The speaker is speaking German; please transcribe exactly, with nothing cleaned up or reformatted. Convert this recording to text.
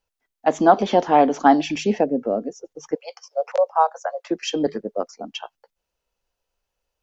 Als nördlicher Teil des Rheinischen Schiefergebirges ist das Gebiet des Naturparkes eine typische Mittelgebirgslandschaft.